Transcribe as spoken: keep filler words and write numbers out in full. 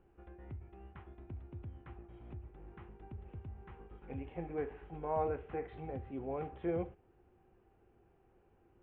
And you can do as small a section as you want to.